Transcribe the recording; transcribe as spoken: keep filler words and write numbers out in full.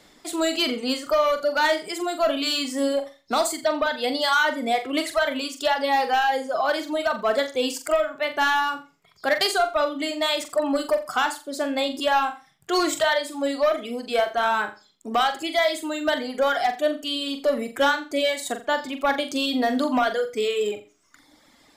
इस मूवी की रिलीज को तो गाइज इस मूवी को रिलीज नौ सितंबर यानी आज नेटफ्लिक्स पर रिलीज किया गया है गाइज। और इस मूवी का बजट तेईस करोड़ रुपए था। कर्टिस और पब्लिक ने इसको मूवी को खास पसंद नहीं किया, टू स्टार इस मूवी को रिव्यू दिया था। बात की जाए इस मूवी में लीड और एक्टर की तो विक्रांत थे, श्रद्धा त्रिपाठी थी, नंदू माधव थे।